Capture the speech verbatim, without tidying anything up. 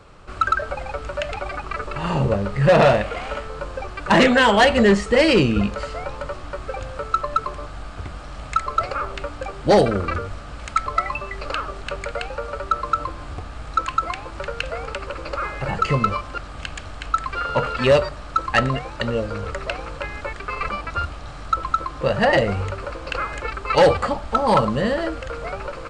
Oh my god. I am not liking this stage. Whoa. I gotta kill me. Okay, yep. I, I know. But hey. Oh, come on, man.